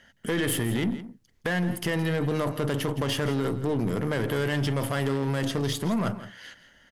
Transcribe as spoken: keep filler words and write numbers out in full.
Öyle söyleyeyim. Ben kendimi bu noktada çok başarılı bulmuyorum. Evet, öğrencime faydalı olmaya çalıştım ama